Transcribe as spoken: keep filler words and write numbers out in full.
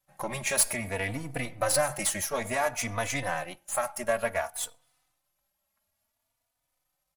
Comincia a scrivere libri basati sui suoi viaggi immaginari fatti da ragazzo.